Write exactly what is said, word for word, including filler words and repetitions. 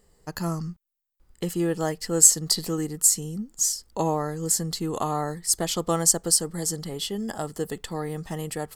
dot com. If you would like to listen to deleted scenes, or listen to our special bonus episode presentation of the Victorian Penny Dreadful